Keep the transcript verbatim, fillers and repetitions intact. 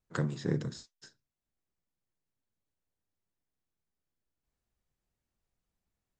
camisetas.